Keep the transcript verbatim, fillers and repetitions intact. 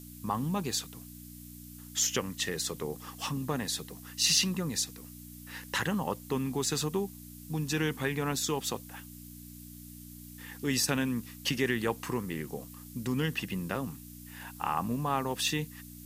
망막에서도, 수정체에서도, 황반에서도, 시신경에서도, 다른 어떤 곳에서도 문제를 발견할 수 없었다. 의사는 기계를 옆으로 밀고 눈을 비빈 다음 아무 말 없이